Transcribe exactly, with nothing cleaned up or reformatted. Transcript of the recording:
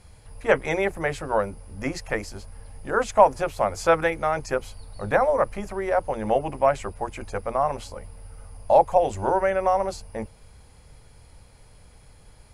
If you have any information regarding these cases, you urge to call the TIPS line at seven eight nine TIPS or download our P three app on your mobile device to report your tip anonymously. All calls will remain anonymous and